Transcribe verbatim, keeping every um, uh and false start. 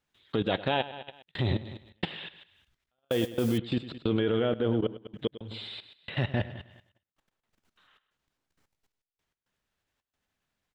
Pues de acá. Ay, esto es muy chistoso, me dieron ganas de jugar y todo.